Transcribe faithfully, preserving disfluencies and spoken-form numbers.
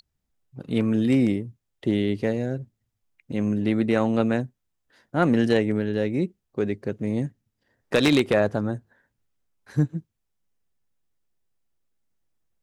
इमली। ठीक है यार, इमली भी ले आऊंगा मैं। हाँ मिल जाएगी मिल जाएगी, कोई दिक्कत नहीं है। कल ही लेके आया था मैं।